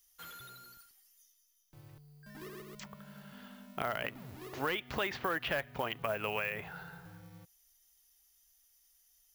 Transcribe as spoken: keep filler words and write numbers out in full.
Alright. Great place for a checkpoint, by the way.